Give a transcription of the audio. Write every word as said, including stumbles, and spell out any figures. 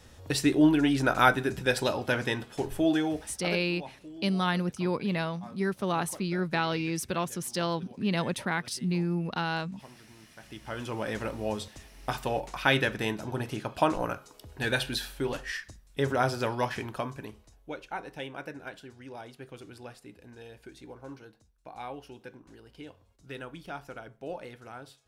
It's the only reason I added it to this little dividend portfolio. Stay in line with your, you know, your philosophy, your values, but also still, you know, attract new... Uh... one hundred fifty pounds or whatever it was. I thought, high dividend, I'm going to take a punt on it. Now, this was foolish. Evraz is a Russian company, which at the time I didn't actually realise because it was listed in the F T S E one hundred, but I also didn't really care. Then a week after I bought Evraz,